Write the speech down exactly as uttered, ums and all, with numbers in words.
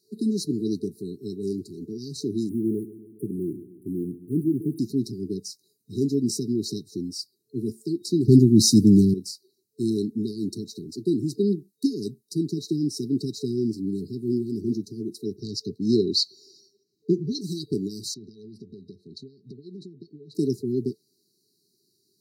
I think this has been really good for a long time. But last year, he, he went to the moon. I mean, one hundred fifty-three targets, one hundred seven receptions, over thirteen hundred receiving yards, and nine touchdowns. Again, he's been good. ten touchdowns, seven touchdowns, and, you know, hovering around one hundred targets for the past couple of years. But what happened last year that was the big difference? Well, the Ravens are a bit worse. They had a throw, but